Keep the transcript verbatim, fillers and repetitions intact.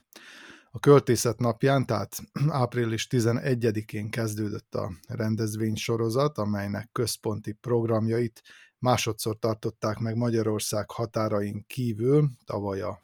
A költészet napján, tehát április tizenegyedikén kezdődött a rendezvénysorozat, amelynek központi programjait másodszor tartották meg Magyarország határain kívül, tavaly a